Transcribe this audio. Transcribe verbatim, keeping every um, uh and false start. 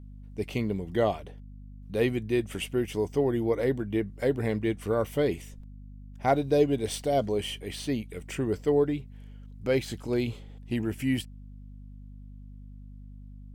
the kingdom of God. David did for spiritual authority what Abraham did for our faith. How did David establish a seat of true authority? Basically, he refused